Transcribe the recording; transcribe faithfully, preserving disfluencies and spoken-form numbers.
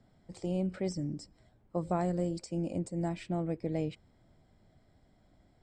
imprisoned for violating international regulations.